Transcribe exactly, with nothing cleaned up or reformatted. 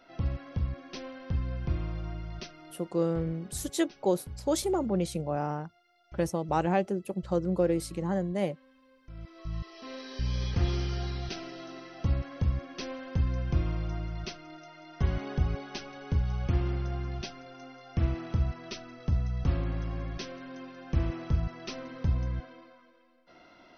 조금 수줍고 소심한 분이신 거야. 그래서 말을 할 때도 조금 더듬거리시긴 하는데